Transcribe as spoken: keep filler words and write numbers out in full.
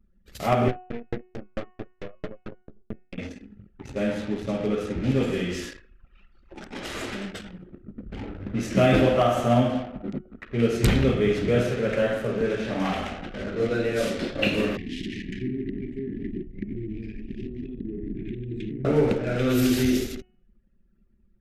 Abre está em discussão pela segunda vez. Está em votação pela segunda vez. Peço ao secretário de fazer a chamada. Vereador Daniel, por favor. Vereador Luiz.